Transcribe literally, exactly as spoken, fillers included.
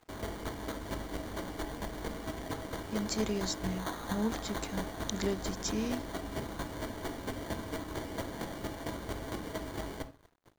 интересные мультики для детей